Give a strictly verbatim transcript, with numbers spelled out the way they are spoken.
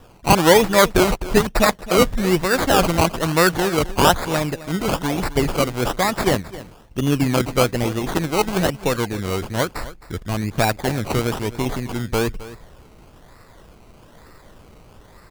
On Rose Northwest, Paytech Earth Movers has announced a merger with Ashland Industries based out of Wisconsin. The newly merged organization will be headquartered in Rose North, with manufacturing and service locations in both